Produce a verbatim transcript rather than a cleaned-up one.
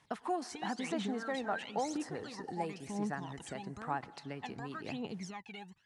Of course, her position is very much altered, Lady Suzanne had said in private to Lady Amelia.